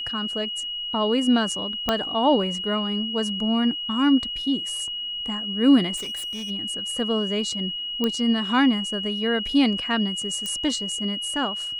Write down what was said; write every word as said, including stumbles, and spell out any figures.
conflict, always muzzled but always growing, was born armed peace, that ruinous expedience of civilization which in the harness of the European cabinets is suspicious in itself.